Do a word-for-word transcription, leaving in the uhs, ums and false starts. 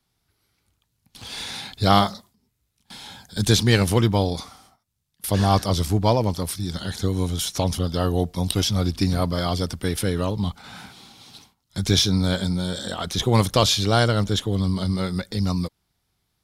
Ja, het is meer een volleybalfanaat als een voetballer. Want of die echt heel veel verstand van het jaar op. Ondertussen na die tien jaar bij A Z P V wel. Maar het is, een, een, ja, het is gewoon een fantastische leider. En het is gewoon een, een, een, iemand